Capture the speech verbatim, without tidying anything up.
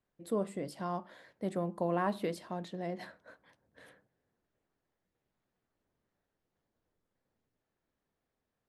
做雪橇那种狗拉雪橇之类的。